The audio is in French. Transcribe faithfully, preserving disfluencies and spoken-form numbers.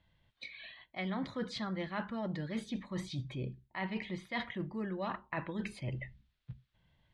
Elle entretient des rapports de réciprocité avec le Cercle gaulois à Bruxelles.